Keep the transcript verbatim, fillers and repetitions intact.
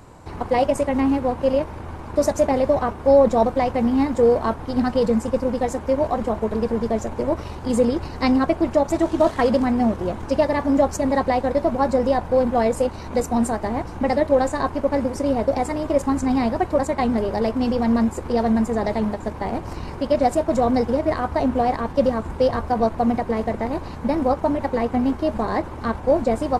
Apply कैसे करना है वर्क के लिए, तो सबसे पहले तो आपको जॉब अप्लाई करनी है, जो आपकी यहाँ की एजेंसी के थ्रू भी कर सकते हो और जॉब पोर्टल के थ्रू भी कर सकते हो इजीली। एंड यहाँ पे कुछ जॉब्स है जो कि बहुत हाई डिमांड में होती है, ठीक है। अगर आप उन जॉब्स के अंदर अप्लाई करते हो तो बहुत जल्दी आपको एम्प्लॉयर से रिस्पॉन्स आता है। बट अगर थोड़ा सा आपकी प्रोफाइल दूसरी है तो ऐसा नहीं कि रिस्पॉन्स नहीं आएगा, बट थोड़ा सा टाइम लगेगा, like may be one month या वन मंथ से ज़्यादा टाइम लग सकता है, ठीक है। जैसे आपको जॉब मिलती है फिर आपका एम्प्लॉयर आपके बिहाफ पे आपका वर्क परमिट अप्लाई करता है। देन वर्क परमिट अप्लाई करने के बाद आपको जैसे ही वर्क